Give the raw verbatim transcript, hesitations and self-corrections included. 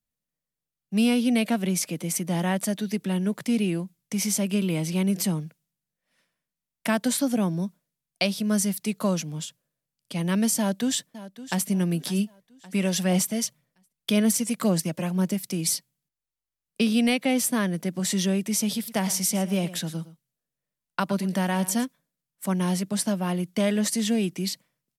Μία γυναίκα βρίσκεται στην ταράτσα του διπλανού κτηρίου της εισαγγελίας Γιαννιτσών. Κάτω στο δρόμο έχει μαζευτεί κόσμος και ανάμεσά τους αστυνομικοί, πυροσβέστες και ένας ειδικός διαπραγματευτής. Η γυναίκα αισθάνεται πως η ζωή της έχει φτάσει σε αδιέξοδο. Από την ταράτσα φωνάζει πως θα βάλει τέλος στη ζωή της